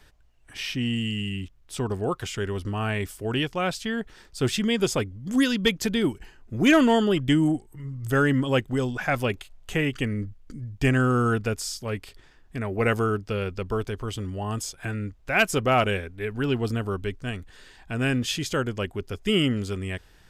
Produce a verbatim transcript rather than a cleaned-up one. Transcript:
she sort of orchestrated was my fortieth last year. So she made this like really big to do. We don't normally do very like we'll have like cake and dinner that's like, you know, whatever the, the birthday person wants. And that's about it. It really was never a big thing. And then she started like with the themes and the